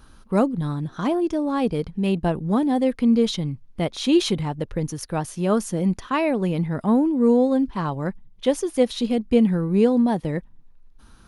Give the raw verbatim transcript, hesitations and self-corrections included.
Grognon, highly delighted, made but one other condition, that she should have the Princess Graciosa entirely in her own rule and power, just as if she had been her real mother.